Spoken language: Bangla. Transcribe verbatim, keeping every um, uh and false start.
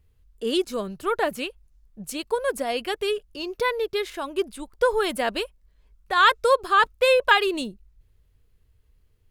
এই যন্ত্রটা যে যেকোনও জায়গাতেই ইন্টারনেটের সঙ্গে যুক্ত হয়ে যাবে তা তো ভাবতেই পারিনি!